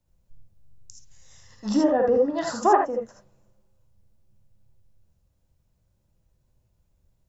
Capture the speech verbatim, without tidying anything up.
вера без меня хватит